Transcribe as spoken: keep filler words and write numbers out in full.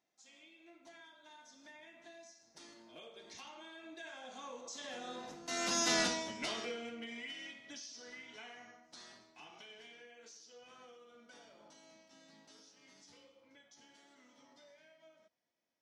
Seen the brown lights of Memphis, of the Commandeur Hotel, and underneath the street lamp, I met a Southern belle. She took me to the river.